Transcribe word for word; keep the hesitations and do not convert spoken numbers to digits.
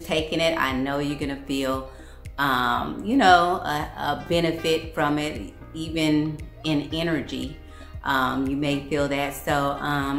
taking it, I know you're gonna feel, um, you know, a, a benefit from it, even in energy. Um, you may feel that. So um,